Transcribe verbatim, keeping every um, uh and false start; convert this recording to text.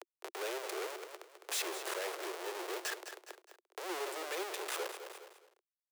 Later, she frankly admitted it, we would have remained in forever.